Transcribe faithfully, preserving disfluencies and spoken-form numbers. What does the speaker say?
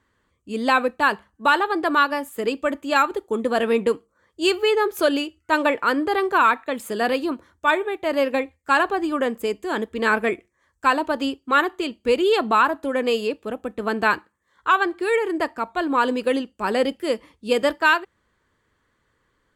இல்லாவிட்டால் பலவந்தமாக சிறைப்படுத்தியாவது கொண்டு வர வேண்டும். இவ்விதம் சொல்லி தங்கள் அந்தரங்க ஆட்கள் சிலரையும் பழுவேட்டரையர்கள் கலபதியுடன் சேர்த்து அனுப்பினார்கள். கலபதி மனத்தில் பெரிய பாரத்துடனேயே புறப்பட்டு வந்தான். அவன் கீழிருந்த கப்பல் மாலுமிகளில் பலருக்கு எதற்காக